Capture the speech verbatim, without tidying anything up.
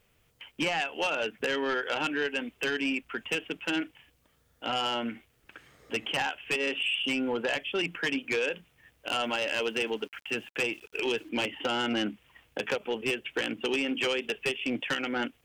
Yeah, it was. There were one hundred thirty participants. Um, the catfishing was actually pretty good. Um, I, I was able to participate with my son and a couple of his friends, so we enjoyed the fishing tournament.